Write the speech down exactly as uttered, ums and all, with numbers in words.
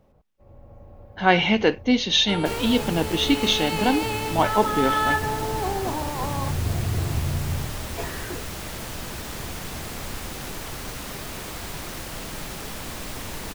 Hy hat it dizze simmer iepene besikersintrum mei opluchting.